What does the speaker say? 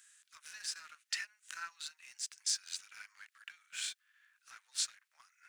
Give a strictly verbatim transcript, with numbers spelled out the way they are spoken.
Of this, out of ten thousand instances that I might produce, I will cite one.